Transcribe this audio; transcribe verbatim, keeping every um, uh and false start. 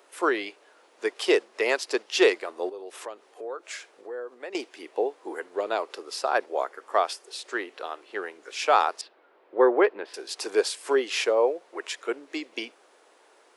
Free, the kid danced a jig on the little front porch, where many people who had run out to the sidewalk across the street on hearing the shots were witnesses to this free show which couldn't be beat.